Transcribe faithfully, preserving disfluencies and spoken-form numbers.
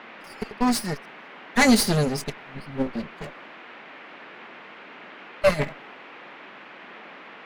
どうして、何してるんですか、そのって。ええ。